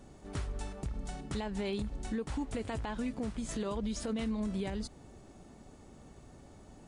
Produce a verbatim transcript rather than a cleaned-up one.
La veille, le couple est apparu complice lors du sommet mondial